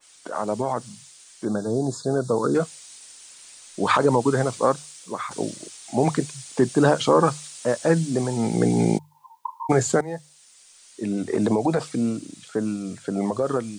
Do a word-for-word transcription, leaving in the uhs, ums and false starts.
على بعد بملايين السنين الضوئيه، وحاجه موجوده هنا في الارض وممكن تديلها اشاره اقل من من من الثانيه اللي موجوده في في في المجره